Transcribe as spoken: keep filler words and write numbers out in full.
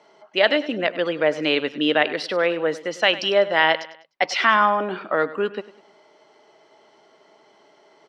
The other thing that really resonated with me about your story was this idea that a town or a group of